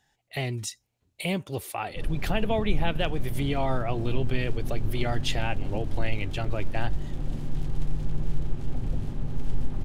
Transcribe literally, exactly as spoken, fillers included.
and amplify it. We kind of already have that with V R a little bit, with like V R chat and role playing and junk like that.